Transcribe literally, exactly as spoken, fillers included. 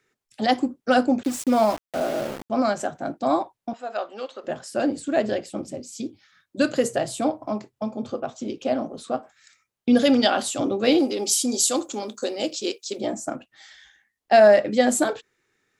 l'accomplissement euh, pendant un certain temps en faveur d'une autre personne et sous la direction de celle-ci de prestations en, en contrepartie desquelles on reçoit une rémunération. Donc, vous voyez, une définition que tout le monde connaît qui est, qui est bien simple. Euh, bien simple,